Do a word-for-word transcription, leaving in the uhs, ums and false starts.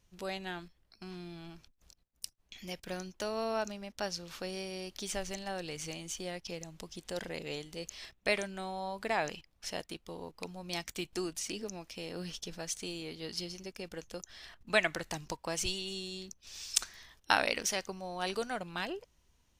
Buena. mm, de pronto a mí me pasó fue quizás en la adolescencia que era un poquito rebelde, pero no grave. O sea, tipo como mi actitud, sí, como que, uy, qué fastidio. Yo, yo siento que de pronto, bueno, pero tampoco así, a ver, o sea, como algo normal.